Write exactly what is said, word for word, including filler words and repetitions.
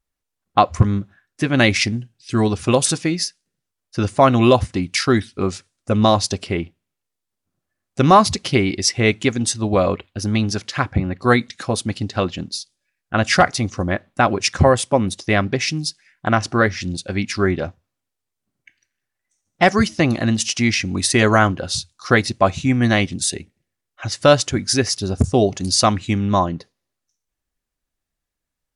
up from divination through all the philosophies to the final lofty truth of the Master Key. The Master Key is here given to the world as a means of tapping the great cosmic intelligence and attracting from it that which corresponds to the ambitions and aspirations of each reader. Everything and institution we see around us, created by human agency, has first to exist as a thought in some human mind.